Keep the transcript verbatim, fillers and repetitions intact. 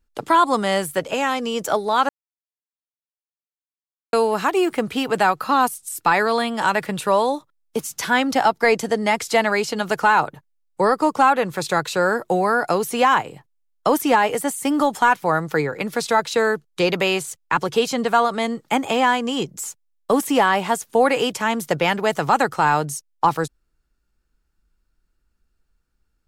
The problem is that A I needs a lot of... So how do you compete without costs spiraling out of control? It's time to upgrade to the next generation of the cloud, Oracle Cloud Infrastructure, or O C I. O C I is a single platform for your infrastructure, database, application development, and A I needs. O C I has four to eight times the bandwidth of other clouds, offers